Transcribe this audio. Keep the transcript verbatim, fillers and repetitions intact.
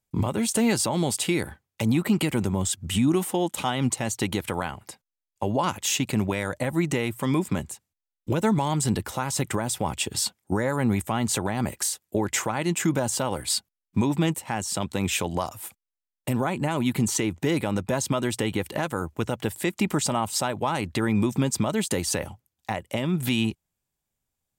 Mother's Day is almost here, and you can get her the most beautiful, time-tested gift around. A watch she can wear every day from Movement. Whether mom's into classic dress watches, rare and refined ceramics, or tried-and-true bestsellers, Movement has something she'll love. And right now, you can save big on the best Mother's Day gift ever with up to fifty percent off site-wide during Movement's Mother's Day sale at M V.